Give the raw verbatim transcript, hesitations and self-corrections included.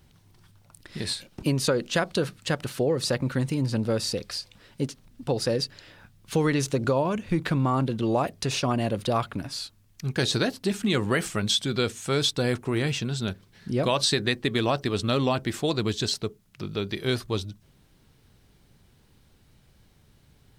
Yes. In so chapter chapter four of Second Corinthians and verse six, it, Paul says, "For it is the God who commanded light to shine out of darkness." Okay, so that's definitely a reference to the first day of creation, isn't it? Yep. God said, "Let there be light." There was no light before. There was just the the, the, the earth was